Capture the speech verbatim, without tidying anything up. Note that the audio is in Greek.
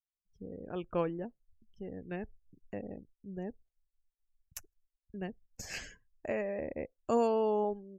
και αλκοόλια και ναι, ε, ναι, ναι. Ε, ο